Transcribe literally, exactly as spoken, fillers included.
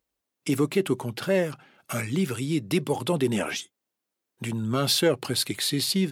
évoquait au contraire un lévrier débordant d'énergie. D'une minceur presque excessive,